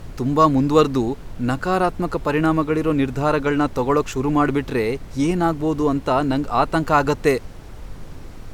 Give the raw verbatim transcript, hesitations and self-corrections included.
ತುಂಬಾ ಮುಂದ್ವರ್ದು ನಕಾರಾತ್ಮಕ ಪರಿಣಾಮಗಳಿರೋ ನಿರ್ಧಾರಗಳ್ನ ತಗೊಳಕ್ ಶುರು ಮಾಡ್ಬಿಟ್ರೆ ಏನಾಗ್ಬೋದು ಅಂತ ನಂಗ್ ಆತಂಕ ಆಗತ್ತೆ.